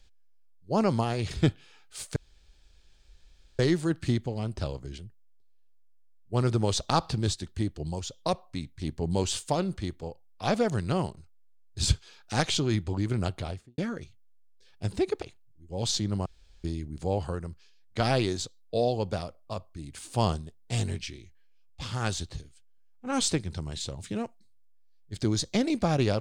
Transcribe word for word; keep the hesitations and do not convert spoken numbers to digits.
One of my favorite people on television, one of the most optimistic people, most upbeat people, most fun people I've ever known is actually, believe it or not, Guy Fieri. And think about it. We've all seen him on T V. We've all heard him. Guy is all about upbeat, fun, energy, positive. And I was thinking to myself, you know, if there was anybody I'd